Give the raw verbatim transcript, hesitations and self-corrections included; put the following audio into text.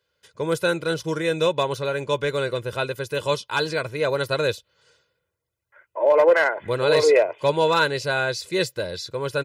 cómo están transcurriendo. Vamos a hablar en COPE con el concejal de festejos, Alex García. Buenas tardes. Hola, buenas. Bueno, Alex, ¿cómo van esas fiestas? ¿Cómo están